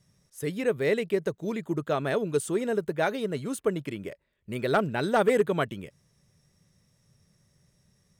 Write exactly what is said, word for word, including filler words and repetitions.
செய்யுற வேலைக்கேத்த கூலி குடுக்காம உங்க சுயநலத்துக்காக என்ன யூஸ் பண்ணிக்கிறீங்க, நீங்கலாம் நல்லாவே இருக்க மாட்டீங்க.